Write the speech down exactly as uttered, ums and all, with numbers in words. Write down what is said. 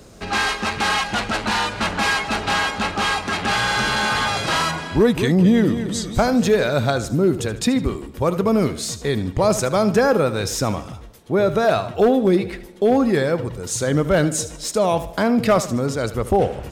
Breaking news. Pangea has moved to Tibu, Puerto Banús, in Plaza Bandera this summer. We're there all week, all year with the same events, staff and customers as before.